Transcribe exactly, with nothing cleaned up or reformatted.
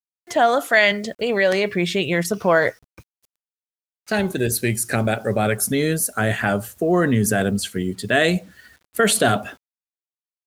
tell a friend. We really appreciate your support. Time for this week's Combat Robotics News. I have four news items for you today. First up,